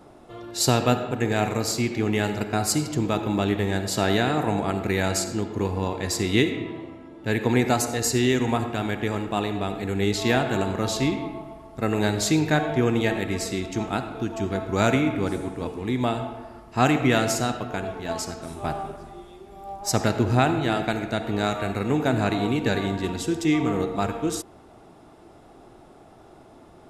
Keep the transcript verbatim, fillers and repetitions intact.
Sahabat pendengar Resi Dion yang terkasih, jumpa kembali dengan saya Romo Andreas Nugroho S Y dari komunitas S Y Rumah Damai Dehon Palembang Indonesia dalam Resi Renungan Singkat Dionian edisi Jumat tujuh Februari dua ribu dua puluh lima, Hari Biasa Pekan Biasa keempat. Sabda Tuhan yang akan kita dengar dan renungkan hari ini dari Injil Suci menurut Markus